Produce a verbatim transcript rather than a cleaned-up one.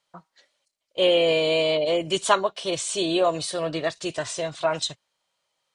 E diciamo che sì, io mi sono divertita sia in Francia.